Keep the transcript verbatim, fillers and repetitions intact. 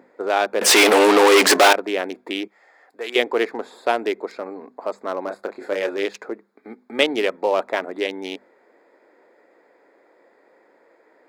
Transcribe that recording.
az Alpecin Uno X Bardianity, de ilyenkor, és most szándékosan használom ezt a kifejezést, hogy mennyire Balkán, hogy ennyi